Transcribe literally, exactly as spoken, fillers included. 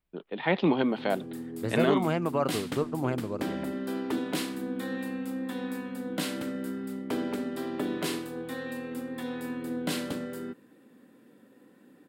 الحاجات المهمة فعلا. بس ده دور انما مهم برضه، دور مهم برضه.